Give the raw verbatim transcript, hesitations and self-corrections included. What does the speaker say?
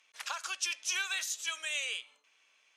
How could you do this to me?